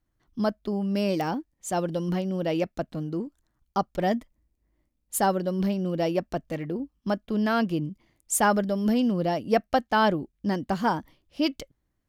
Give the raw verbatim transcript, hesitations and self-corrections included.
ಮತ್ತು ಮೇಳ (ಸಾವಿರದ ಒಂಬೈನೂರ ಎಪ್ಪತ್ತೊಂದು), ಅಪ್ರದ್ (ಸಾವಿರದ ಒಂಬೈನೂರ ಎಪ್ಪತ್ತೆರಡು) ಮತ್ತು ನಾಗಿನ್ (ಸಾವಿರದ ಒಂಬೈನೂರ ಎಪ್ಪತ್ತಾರು) ನಂತಹ ಹಿಟ್